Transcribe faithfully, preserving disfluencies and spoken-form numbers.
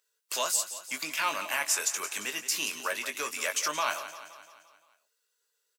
Plus, you can count on access to a committed team ready to go the extra mile